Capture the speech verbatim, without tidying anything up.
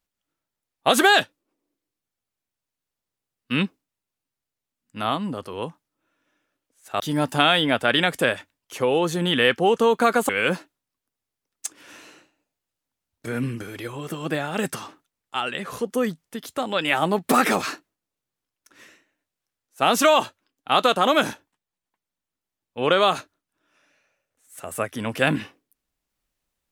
始め。ん？なんだと？先が単位が足りなくて教授にレポートを書かせる？文武両道であれとあれほど言ってきたのに、あのバカは。三四郎、あとは頼む。俺は佐々木の件